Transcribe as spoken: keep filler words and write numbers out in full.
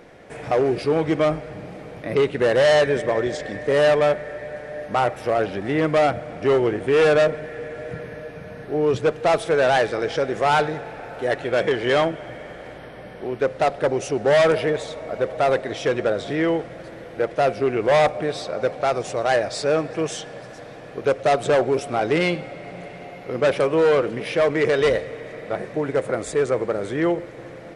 Raul Jungmann, Henrique Meirelles, Maurício Quintela, Marcos Jorge de Lima, Diogo Oliveira, os deputados federais Alexandre Vale, que é aqui da região, o deputado Camussu Borges, a deputada Cristiane Brasil, o deputado Júlio Lopes, a deputada Soraya Santos, o deputado Zé Augusto Nalim, o embaixador Michel Mirelet, da República Francesa do Brasil,